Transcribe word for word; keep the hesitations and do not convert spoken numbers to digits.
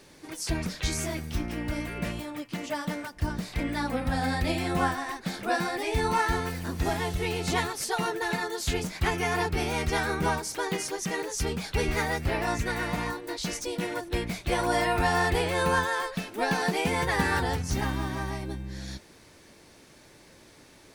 It starts, she said, kick it with me and we can drive in my car. And now we're running wild, running wild. I've worked three jobs, so I'm not on the streets. I got a big dumb boss, but his wife's kinda sweet. We had a girls' night out, now she's teaming with me. Yeah, we're running wild, running out of time.